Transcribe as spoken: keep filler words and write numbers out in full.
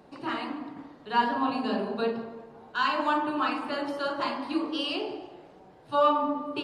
Thank Rajamouli Garu, but I want to myself, sir, thank you A for